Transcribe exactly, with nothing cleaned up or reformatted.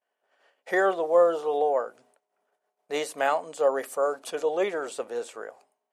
Hear the words of the Lord. These mountains are referred to the leaders of Israel.